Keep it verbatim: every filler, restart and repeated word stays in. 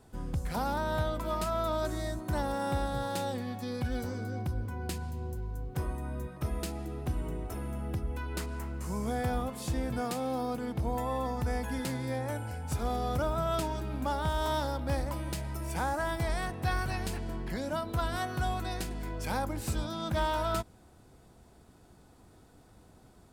가버린 날들을 후회 없이 너를 보내기엔 서러운 마음에 사랑했다는 그런 말로는 잡을 수가 없